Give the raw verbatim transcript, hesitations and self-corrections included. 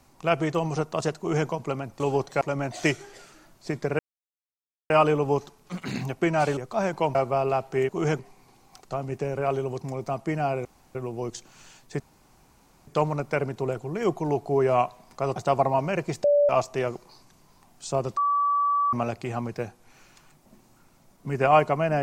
läpi tuommoiset asiat kuin yhden komplementtiluvut, komplementti, sitten reaaliluvut ja binääri ja kahden käydään läpi, yhden, tai miten reaaliluvut muutetaan binääriluvuiksi. Sitten tuommoinen termi tulee kuin liukuluku ja katsotaan sitä varmaan merkistä asti ja saatat ihan miten, miten aika menee.